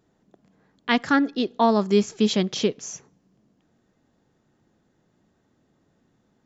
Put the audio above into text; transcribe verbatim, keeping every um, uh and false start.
I can't eat all of this Fish and Chips